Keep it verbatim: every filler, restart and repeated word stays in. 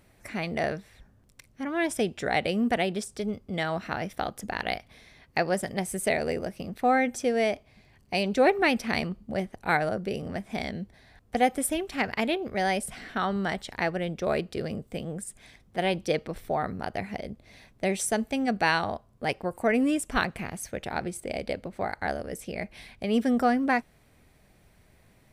kind of, I don't want to say dreading, but I just didn't know how I felt about it. I wasn't necessarily looking forward to it. I enjoyed my time with Arlo, being with him, but at the same time, I didn't realize how much I would enjoy doing things that I did before motherhood. There's something about like recording these podcasts, which obviously I did before Arlo was here, and even going back